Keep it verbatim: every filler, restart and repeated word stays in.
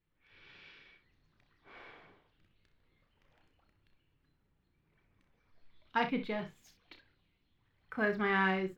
I could just close my eyes